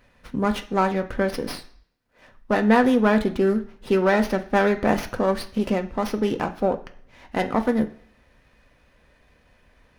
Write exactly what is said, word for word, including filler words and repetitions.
much larger purses. When madly well-to-do, he wears the very best clothes he can possibly afford, and often